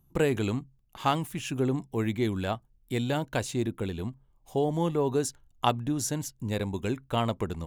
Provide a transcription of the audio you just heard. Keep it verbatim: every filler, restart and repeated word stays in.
പ്രേകളും ഹാഗ്ഫിഷുകളും ഒഴികെയുള്ള എല്ലാ കശേരുക്കളിലും ഹോമോലോഗസ് അബ്ഡ്യൂസൻസ് ഞരമ്പുകൾ കാണപ്പെടുന്നു.